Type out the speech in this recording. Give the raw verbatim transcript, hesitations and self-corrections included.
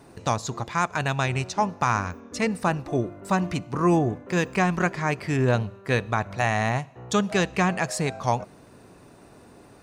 ต่อสุขภาพอนามัยในช่องปากเช่นฟันผุฟันผิดรูปเกิดการระคายเคืองเกิดบาดแผลจนเกิดการอักเสบของ